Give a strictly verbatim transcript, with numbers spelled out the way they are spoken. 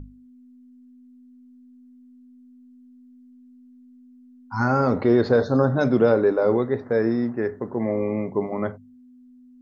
Ah, ok, o sea, eso no es natural, el agua que está ahí, que es como un, como una...